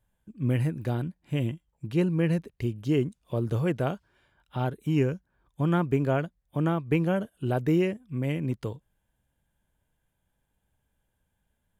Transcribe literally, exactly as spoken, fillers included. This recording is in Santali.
ᱢᱮᱬᱦᱮᱫ ᱜᱟᱱ ᱦᱮᱸ ᱜᱮᱞ ᱢᱮᱬᱦᱮᱫ ᱴᱷᱤᱠ ᱜᱮᱭᱟᱧ ᱚᱞ ᱫᱚᱦᱚᱭᱫᱟ ᱟᱨ ᱤᱭᱟᱹ ᱚᱱᱟ ᱵᱮᱸᱜᱟᱲ ᱚᱱᱟ ᱵᱮᱸᱜᱟᱲ ᱞᱟᱫᱮᱭ ᱢᱮ ᱱᱤᱛᱚᱜ